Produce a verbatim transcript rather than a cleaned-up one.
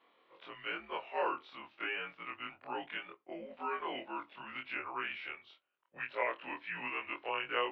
to mend the hearts of fans that have been broken over and over through the generations. We talked to a few of them to find out